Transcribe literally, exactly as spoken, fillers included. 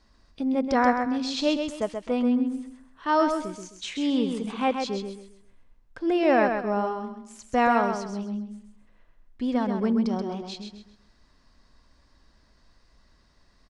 In the darkness shapes of things, houses, trees, and hedges, clearer grow, sparrows' wings beat on window ledges.